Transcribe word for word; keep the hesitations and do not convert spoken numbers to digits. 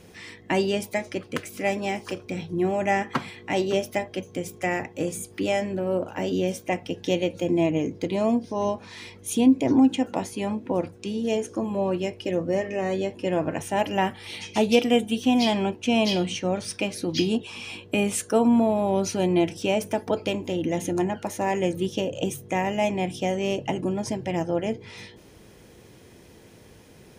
Ahí está que te extraña, que te añora, ahí está que te está espiando, ahí está que quiere tener el triunfo, siente mucha pasión por ti, es como ya quiero verla, ya quiero abrazarla. Ayer les dije en la noche en los shorts que subí, es como su energía está potente, y la semana pasada les dije, está la energía de algunos emperadores,